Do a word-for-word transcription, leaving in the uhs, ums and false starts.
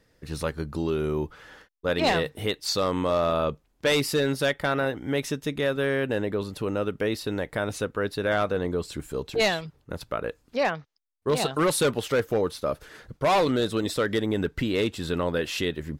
which is like a glue, letting yeah. it hit some uh, basins that kind of makes it together. Then it goes into another basin that kind of separates it out. Then it goes through filters. Yeah. That's about it. Yeah. Real, yeah. real simple, straightforward stuff. The problem is when you start getting into pHs and all that shit, if you're